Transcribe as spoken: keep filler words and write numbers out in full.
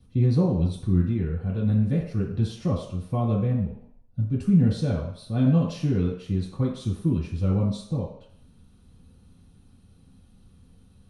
He has always, poor dear, had an inveterate distrust of Father Benwell, and between ourselves, I am not sure that she is quite so foolish as I once thought.